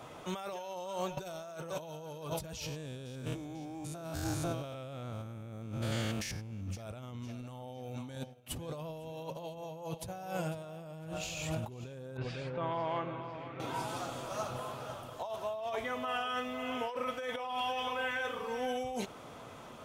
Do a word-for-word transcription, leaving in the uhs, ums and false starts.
مرا در آتش برم نام تو را آتش گلستان. آقای من مردگان روح